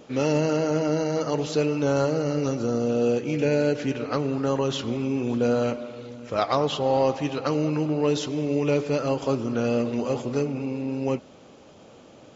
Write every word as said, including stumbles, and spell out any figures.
ما أرسلنا إلى فرعون رسولا فعصى فرعون الرسول فأخذناه أخذا وبيلا